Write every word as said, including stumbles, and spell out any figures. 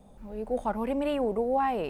เฮ้ยกูขอโทษที่ไม่ได้อยู่ด้วย